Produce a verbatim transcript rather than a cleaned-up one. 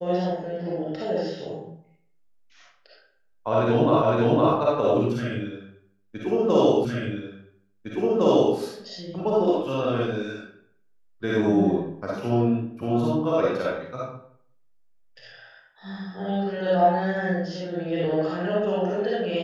더 이상 공부 못 하겠어. 아, 근데 너무, 아, 근데 너무 아깝다. 오 점 차이는. 근데 조금 더, 근데 조금 더 한 그치. 번 더 도전하면은 그래도 다시 좋은, 좋은 성과가 있지 않을까? 아니, 근데 나는 지금 이게 너무 감정적으로 힘든 게